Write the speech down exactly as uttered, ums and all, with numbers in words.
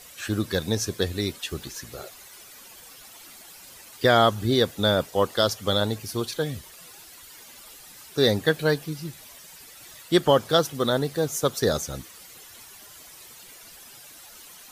شروع کرنے سے پہلے ایک چھوٹی سی بات، کیا آپ بھی اپنا پوڈ کاسٹ بنانے کی سوچ رہے ہیں؟ تو اینکر ٹرائی کیجیے۔ یہ پوڈ کاسٹ بنانے کا سب سے آسان